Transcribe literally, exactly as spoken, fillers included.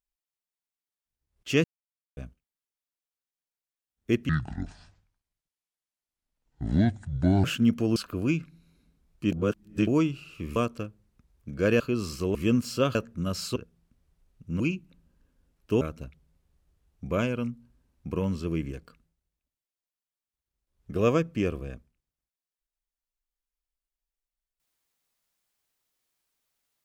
Часть. Эпиграф. Вот башни полосквы, перед батарей вата, горях из зла, венцах от насоса. Ну и то рата. Байрон. Бронзовый век. Глава первая.